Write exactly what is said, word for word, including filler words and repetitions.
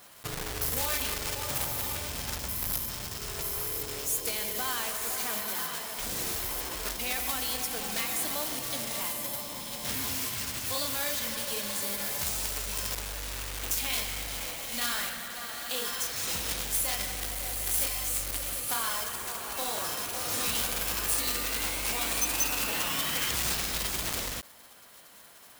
Stand by for countdown. Prepare audience for maximum impact. Full immersion begins in ten, nine, eight, seven, six, five, four, three, two, one, now.